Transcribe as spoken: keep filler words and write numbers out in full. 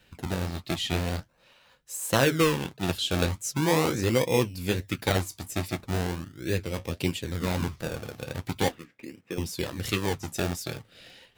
אתה יודע, זאת שסייבר לכשלעצמו זה לא עוד ורטיקל ספציפי כמו יתר הפרקים שנגענו בפיתוח ציר מסוים, מחירות זה ציר מסוים.